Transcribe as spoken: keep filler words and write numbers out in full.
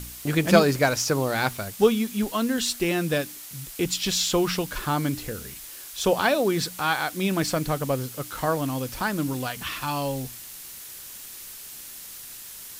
You can tell you, he's got a similar affect. Well, you, you understand that it's just social commentary. So I always, I, me and my son talk about this, uh, Carlin all the time, and we're like, how